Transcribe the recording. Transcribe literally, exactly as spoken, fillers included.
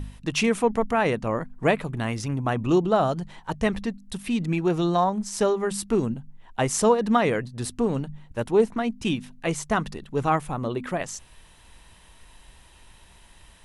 The cheerful proprietor, recognizing my blue blood, attempted to feed me with a long silver spoon. I so admired the spoon that with my teeth I stamped it with our family crest.